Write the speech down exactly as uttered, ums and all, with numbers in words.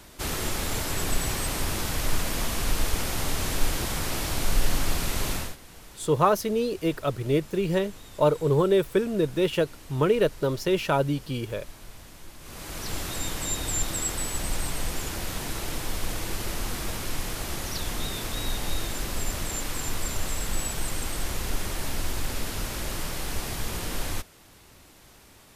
सुहासिनी एक अभिनेत्री हैं और उन्होंने फ़िल्म निर्देशक मणि रत्नम से शादी की है।